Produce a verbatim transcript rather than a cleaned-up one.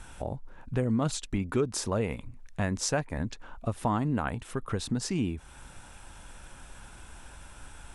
there must be good sleighing, and second, a fine night for Christmas Eve.